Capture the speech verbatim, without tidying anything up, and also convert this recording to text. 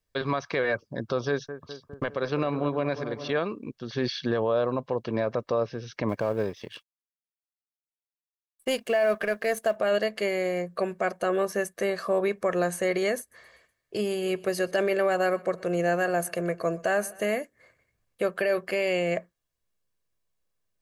es más que ver. Entonces, me parece una muy buena selección. Entonces, le voy a dar una oportunidad a todas esas que me acabas de decir. Sí, claro, creo que está padre que compartamos este hobby por las series y pues yo también le voy a dar oportunidad a las que me contaste. Yo creo que